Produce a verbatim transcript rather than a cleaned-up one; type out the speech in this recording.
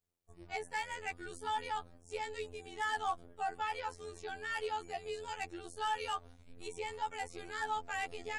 Está en el reclusorio siendo intimidado por varios funcionarios del mismo reclusorio y siendo presionado para que ya